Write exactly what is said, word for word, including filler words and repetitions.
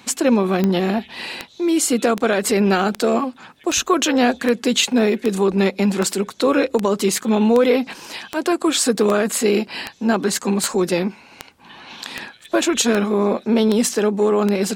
стримування місій та операцій НАТО, пошкодження критичної підводної інфраструктури у Балтійському морі, а також ситуації на Близькому Сході. В першу чергу міністр оборони Ізраїлю